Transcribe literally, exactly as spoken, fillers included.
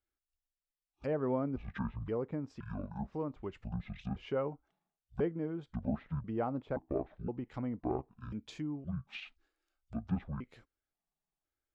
Hey everyone, this is Jason Gillikin, C E O of Influence, which produces this show. Big news, Diversity Beyond the Checkbox will be coming back in two weeks. But this week,